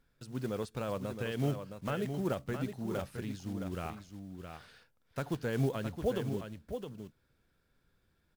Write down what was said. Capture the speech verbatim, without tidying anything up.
Budeme rozprávať Budeme na tému manikúra, pedikúra, frizúra. Takú tému ani podobnú, ani podobnú